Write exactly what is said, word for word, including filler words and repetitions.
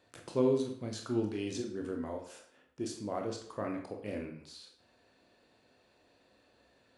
To close with my school days at Rivermouth, this modest chronicle ends.